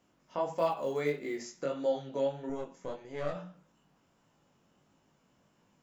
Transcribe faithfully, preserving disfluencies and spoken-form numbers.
How far away is Temenggong Road from here?